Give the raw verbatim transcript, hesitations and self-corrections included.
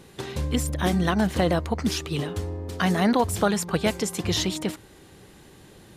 ist ein Langenfelder Puppenspieler. Ein eindrucksvolles Projekt ist die Geschichte